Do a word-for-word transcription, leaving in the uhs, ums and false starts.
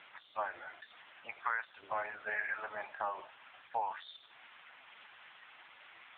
silence, impressed by the elemental force.